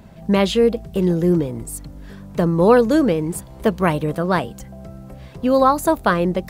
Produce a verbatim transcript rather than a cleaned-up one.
measured in lumens. The more lumens, the brighter the light. You will also find the